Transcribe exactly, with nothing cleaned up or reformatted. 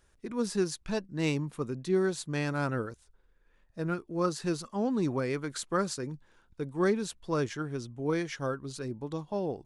It was his pet name for the dearest man on earth, and it was his only way of expressing the greatest pleasure his boyish heart was able to hold.